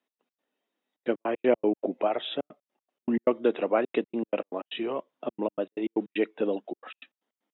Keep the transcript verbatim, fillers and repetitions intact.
Que vaja a ocupar-se un lloc de treball que tinga relació amb la matèria objecte del curs.